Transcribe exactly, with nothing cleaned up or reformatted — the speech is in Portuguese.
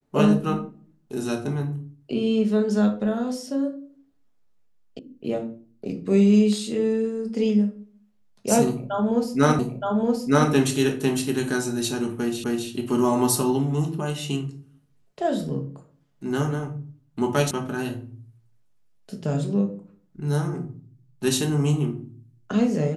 Olha, pronto. Exatamente. E vamos à praça. Yeah. E depois eh, trilha. E ai, pequeno Sim. almoço, depois do Não, pequeno almoço, tá. não, temos que ir, temos que ir a casa deixar o peixe, peixe e pôr o almoço ao lume muito baixinho. Estás louco? Não, não. O meu pai vai para a praia. Tu estás louco? Não. Deixa no mínimo. Ai, Zé,